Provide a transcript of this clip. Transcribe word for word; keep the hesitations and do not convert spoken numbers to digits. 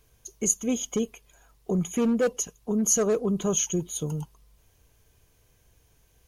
ist wichtig und findet unsere Unterstützung.